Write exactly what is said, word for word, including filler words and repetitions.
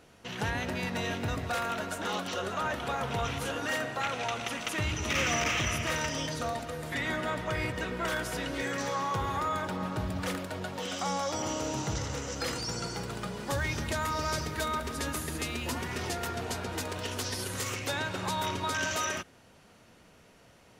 Hanging in the balance, not the life I want to live. I want to take it all, standing tall. Fear I've weighed the person you are. Oh, break out, I've got to see. Spent all my life.